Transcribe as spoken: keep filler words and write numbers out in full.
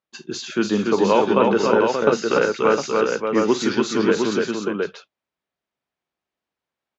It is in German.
ist für den Verbraucher deshalb fast so etwas wie russisches Roulette.